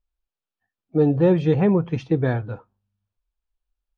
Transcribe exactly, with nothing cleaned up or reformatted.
Min dev ji hemû tiştî berda.